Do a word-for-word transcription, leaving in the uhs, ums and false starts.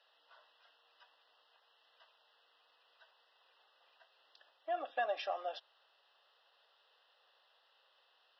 And the finish on this